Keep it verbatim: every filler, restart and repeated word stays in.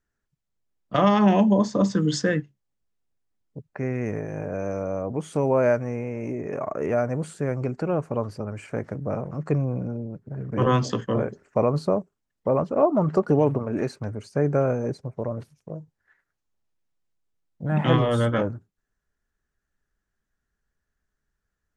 اه هو قصر قصر فرساي. اوكي. آه، بص هو يعني، يعني بص يا انجلترا يا فرنسا، انا مش فاكر بقى، ممكن فرنسا فرنسا. فرنسا. فرنسا اه منطقي برضه من الاسم، فرساي ده اسم فرنسا. ما حلو اه لا لا. السؤال.